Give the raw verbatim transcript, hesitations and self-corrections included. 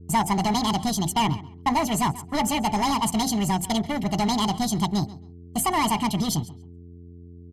Results from the domain adaptation experiment. From those results, we observed that the layout estimation results get improved with the domain adaptation technique. To summarize our contribution,